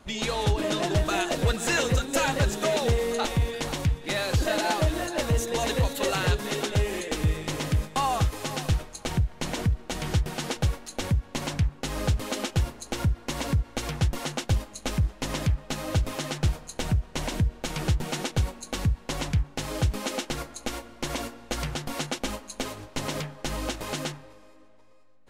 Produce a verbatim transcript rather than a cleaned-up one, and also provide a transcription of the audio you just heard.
Dio and Lumba. One zills on time, let's go. Yeah, shout out. It's Lollipop for life. Oh.